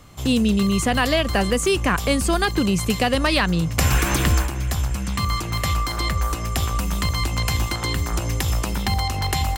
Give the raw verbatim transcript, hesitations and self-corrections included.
Y minimizan alertas de Zika en zona turística de Miami.